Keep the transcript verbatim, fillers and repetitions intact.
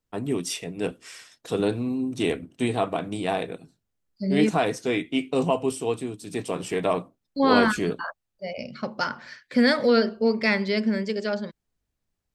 蛮有钱的，可能也对他蛮溺爱的，因为很厉他也是可以一二话不说就直接转学到国外哇，去了。对，好吧，可能我我感觉可能这个叫什么？